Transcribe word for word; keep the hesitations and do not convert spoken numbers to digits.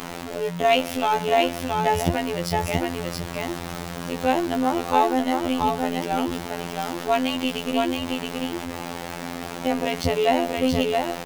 ஒரு try flower try flower dust பண்ணி வச்சிருக்கேன் பண்ணி வச்சிருக்கேன் இப்போ நம்ம ஓவனை ப்ரீஹீட் பண்ணிக்கலாம் பண்ணிக்கலாம் one eighty degree one eighty degree டெம்பரேச்சர்ல ப்ரீஹீட்ல